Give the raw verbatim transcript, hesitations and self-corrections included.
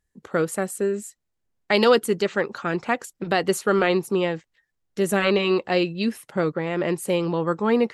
processes. I know it's a different context, but this reminds me of designing a youth program and saying, well, we're going to